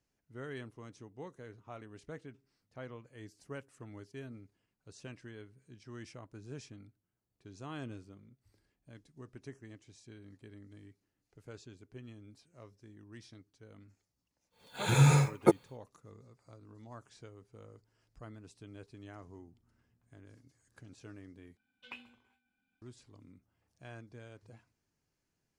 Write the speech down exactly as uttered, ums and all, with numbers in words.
very influential book, highly respected, titled A Threat from Within, A Century of Jewish Opposition to Zionism. And we're particularly interested in getting the professor's opinions of the recent um, or the talk, of, uh, the remarks of uh, Prime Minister Netanyahu and, uh, concerning the Jerusalem. And uh,